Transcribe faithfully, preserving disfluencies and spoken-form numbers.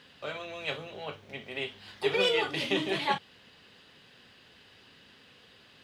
เฮ้ยมึงมึงอย่าเพิ่งหมดหยิบดิดิอย่าเพิ่งหยิบดิ